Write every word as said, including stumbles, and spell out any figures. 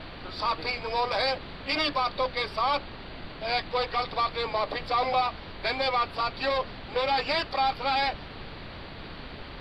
साथी इन्वॉल्व है। इन्हीं बातों के साथ ए, कोई गलत बात में माफी चाहूंगा। धन्यवाद साथियों, मेरा यही प्रार्थना है